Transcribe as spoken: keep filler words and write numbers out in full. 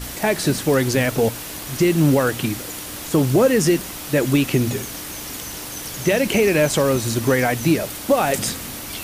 Texas, for example, didn't work either. So what is it that we can do? Dedicated S R Os is a great idea, but